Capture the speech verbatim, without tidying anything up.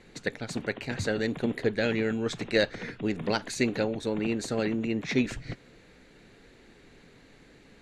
Masterclass and Picasso, then come Cardonia and Rustica with Black Cinco also on the inside, Indian Chief.